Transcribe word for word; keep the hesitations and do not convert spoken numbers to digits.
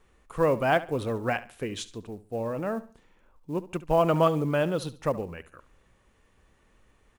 Croback was a rat-faced little foreigner, looked upon among the men as a troublemaker.